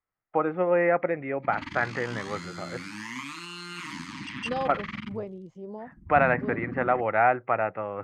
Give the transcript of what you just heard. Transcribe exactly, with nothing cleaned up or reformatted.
Por eso he aprendido bastante del negocio, ¿sabes? No, Para, pues buenísimo. para la experiencia buenísimo. laboral, para todo.